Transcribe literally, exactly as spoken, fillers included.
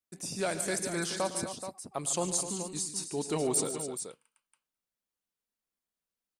Findet hier ein Festival statt? Ansonsten ist Tote Hose.